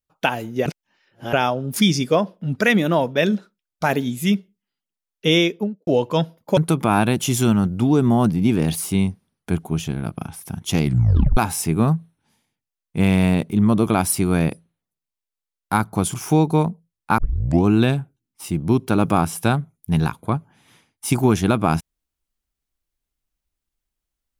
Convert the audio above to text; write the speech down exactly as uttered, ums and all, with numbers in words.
battaglia tra un fisico, un premio Nobel, Parisi, e un cuoco. A quanto pare ci sono due modi diversi per cuocere la pasta. C'è il classico, e il modo classico è acqua sul fuoco, acqua bolle, si butta la pasta nell'acqua, si cuoce la pasta